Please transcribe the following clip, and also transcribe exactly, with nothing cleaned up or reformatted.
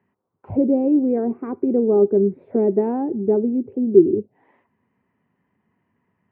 Today, we are happy to welcome Shraddha W T D.